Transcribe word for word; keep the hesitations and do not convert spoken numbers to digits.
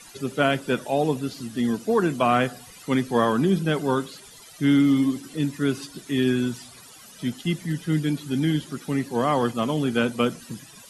the fact that all of this is being reported by twenty-four hour news networks whose interest is to keep you tuned into the news for twenty-four hours. Not only that, but